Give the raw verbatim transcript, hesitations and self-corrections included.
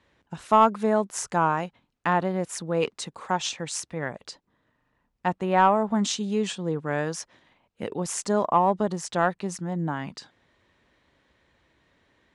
A fog-veiled sky added its weight to crush her spirit. At the hour when she usually rose, it was still all but as dark as midnight.